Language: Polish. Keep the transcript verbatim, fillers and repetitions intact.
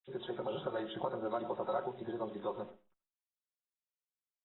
Wszyscy trzej towarzysze za jej przykładem zerwali po tataraku i gryząc wilgotne